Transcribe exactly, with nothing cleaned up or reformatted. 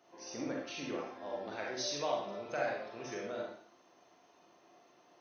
行稳致远啊，我们还是希望能在同学们